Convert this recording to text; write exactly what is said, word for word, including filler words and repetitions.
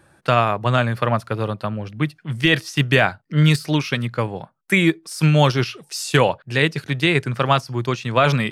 Та банальная информация, которая там может быть, верь в себя, не слушай никого. Ты сможешь все. Для этих людей эта информация будет очень важной,